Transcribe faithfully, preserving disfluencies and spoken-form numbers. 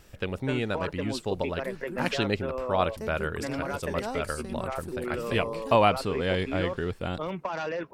thing with me, and that might be useful, but like actually making the product better is kind of is a much better long-term thing, I think. Yeah. Oh, absolutely. I, I agree with that.